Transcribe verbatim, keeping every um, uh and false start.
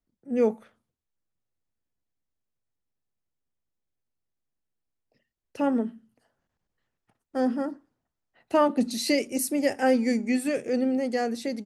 Yok. Tamam. Aha. Tamam kız şey ismi gel- ay, yü- yüzü önümüne geldi şeydi